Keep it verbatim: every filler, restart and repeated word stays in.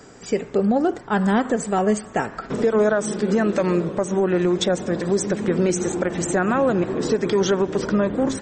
Серп и молот, она отозвалась так. Первый раз студентам позволили участвовать в выставке вместе с профессионалами. Все-таки уже выпускной курс.